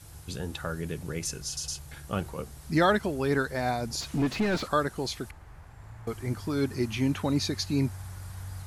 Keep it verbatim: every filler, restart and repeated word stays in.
and targeted races, unquote. The article later adds, Natina's articles for include a June twenty sixteen